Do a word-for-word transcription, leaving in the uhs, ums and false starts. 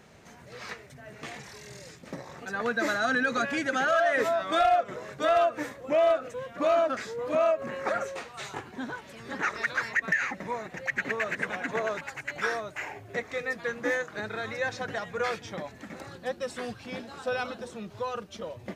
A la vuelta para doble, loco, aquí te para doble. ¡Pop! ¡Pop! ¡Pop! ¡Pop! ¡Pop! ¡Pop! Es que no entendés, en realidad ya te aprocho. Este es un gil, solamente es un corcho.